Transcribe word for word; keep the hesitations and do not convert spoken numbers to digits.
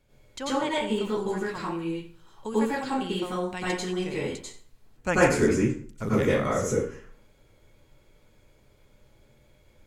Don't let evil overcome you. Overcome evil by doing good. Thanks, Thanks Rosie. Okay, okay, all right, so